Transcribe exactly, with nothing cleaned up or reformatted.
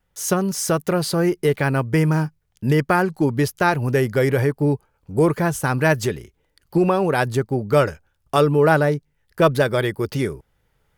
सन् सत्र सय एकानब्बेमा नेपालको विस्तार हुँदै गइरहेको गोर्खा साम्राज्यले कुमाऊँ राज्यको गढ अल्मोडालाई कब्जा गरेको थियो।